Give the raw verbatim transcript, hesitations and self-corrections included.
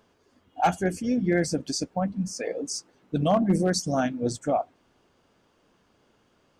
After a few years of disappointing sales, the non-reverse line was dropped.